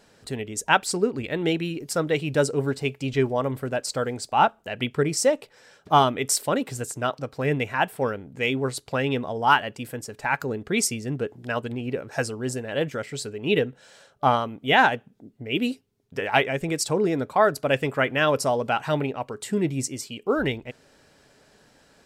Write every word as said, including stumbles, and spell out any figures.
opportunities. Absolutely. And maybe someday he does overtake D J Wonnum for that starting spot. That'd be pretty sick. Um, it's funny because that's not the plan they had for him. They were playing him a lot at defensive tackle in preseason, but now the need has arisen at edge rusher, so they need him. Um, yeah, maybe. I, I think it's totally in the cards, but I think right now it's all about how many opportunities is he earning.